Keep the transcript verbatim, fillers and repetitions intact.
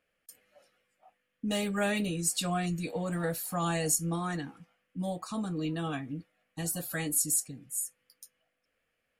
Meyrones joined the order of Friars Minor, more commonly known as the Franciscans.